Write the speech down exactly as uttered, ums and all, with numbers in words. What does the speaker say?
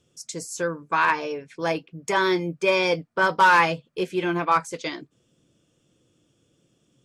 to survive, like done, dead, bye-bye if you don't have oxygen.